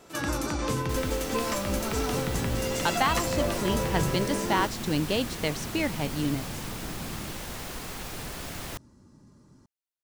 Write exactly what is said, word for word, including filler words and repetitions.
A battleship fleet has been dispatched to engage their spearhead units.